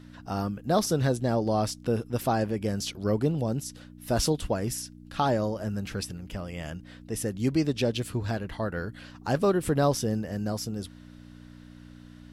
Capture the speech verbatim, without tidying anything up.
Um, Nelson has now lost the, the five against Rogan once, Fessel twice, Kyle, and then Tristan and Kellyanne. They said, you be the judge of who had it harder. I voted for Nelson, and Nelson is...